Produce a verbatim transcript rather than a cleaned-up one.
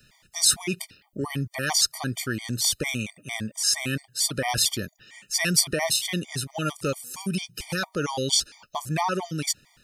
This week, we're in Basque Country in Spain, in San Sebastian. San Sebastian is one of the foodie capitals of not only